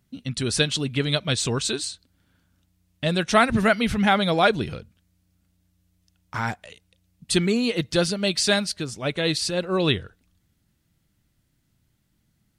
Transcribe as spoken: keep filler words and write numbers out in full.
into essentially giving up my sources, and they're trying to prevent me from having a livelihood. I, to me, it doesn't make sense because, like I said earlier,